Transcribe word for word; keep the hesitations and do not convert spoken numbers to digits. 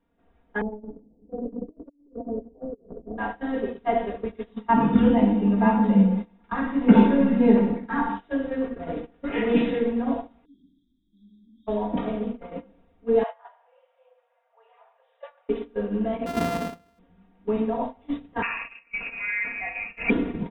Um, that earlier said that we just haven't done anything about it. I can assure you, absolutely, we do not for anything. We are we have to the main. We're not just that.